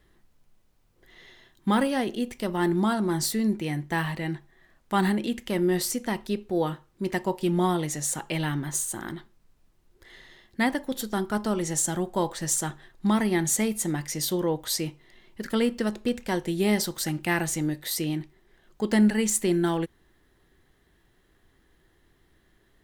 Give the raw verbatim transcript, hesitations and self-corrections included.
Maria ei itke vain maailman syntien tähden, vaan hän itkee myös sitä kipua, mitä koki maallisessa elämässään. Näitä kutsutaan katolisessa rukouksessa Marian seitsemäksi suruksi, jotka liittyvät pitkälti Jeesuksen kärsimyksiin, kuten ristiinnauli,